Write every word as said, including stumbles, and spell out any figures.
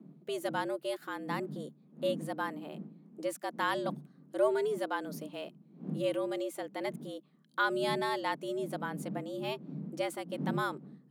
پی زبانوں کے خاندان کی ایک زبان ہے جس کا تعلق رومنی زبانوں سے ہے۔ یہ رومنی سلطنت کی عامیانہ لاطینی زبان سے بنی ہے، جیسا کہ تمام